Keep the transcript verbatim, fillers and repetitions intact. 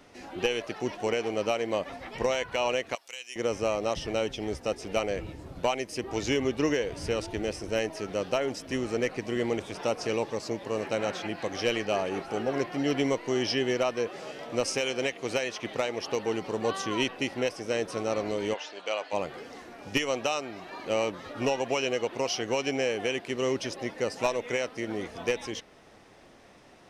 Deveti put po redu na danima Proje kao neka predigra za našu najveću manifestaciju Dane Banice. Pozivamo i druge seoske mesne zajednice da daju inicijativu za neke druge manifestacije. Lokalna samouprava na taj način ipak želi da i pomogne tim ljudima koji žive i rade na selu, da nekako zajednički pravimo što bolju promociju i tih mesnih zajednica, naravno i opštine Bela Palanka. Divan dan, mnogo bolje nego prošle godine, veliki broj učesnika, stvarno kreativnih, deca i